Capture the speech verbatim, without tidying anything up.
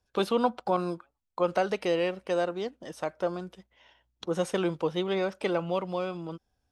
Pues uno con, con tal de querer quedar bien, exactamente, pues hace lo imposible. Ya ves que el amor mueve montañas.